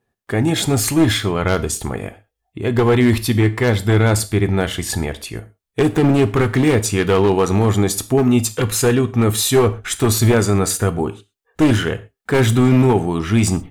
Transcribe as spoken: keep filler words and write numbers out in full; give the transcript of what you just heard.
Конечно, слышала, радость моя. Я говорю их тебе каждый раз перед нашей смертью. Это мне проклятие дало возможность помнить абсолютно все, что связано с тобой. Ты же каждую новую жизнь